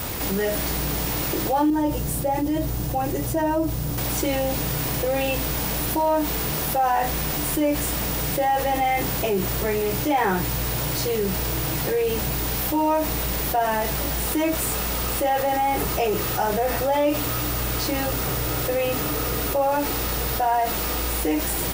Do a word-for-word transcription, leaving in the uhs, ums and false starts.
lift. One leg extended, pointed toe, two, three, four, five, six, seven, and eight. Bring it down, two, three, four, five, six, seven, and eight. Other leg, two, three, four, five, six,